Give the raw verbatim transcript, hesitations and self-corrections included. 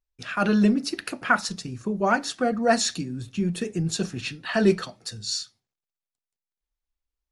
had a limited capacity for widespread rescues due to insufficient helicopters.